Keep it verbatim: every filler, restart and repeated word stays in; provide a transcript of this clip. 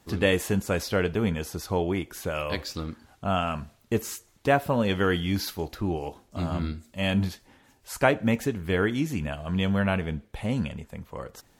today since I started doing this this whole week. So excellent. Um, it's definitely a very useful tool. Um, mm-hmm. And Skype makes it very easy now. I mean, we're not even paying anything for it.